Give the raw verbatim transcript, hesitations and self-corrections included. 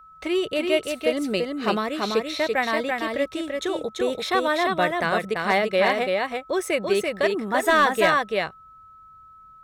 Three idiots film में हमारी शिक्षा प्रणाली के प्रति जो उपेक्षा वाला बर्ताव दिखाया गया है, उसे देखकर मजा आ गया।